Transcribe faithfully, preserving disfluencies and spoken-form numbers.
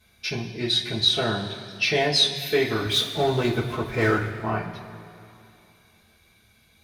is concerned, chance favors only the prepared mind.